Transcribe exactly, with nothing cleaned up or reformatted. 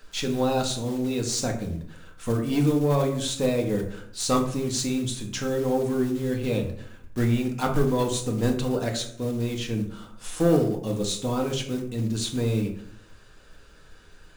should last only a second, for even while you stagger, something seems to turn over in your head, bringing uppermost the mental exclamation full of astonishment and dismay.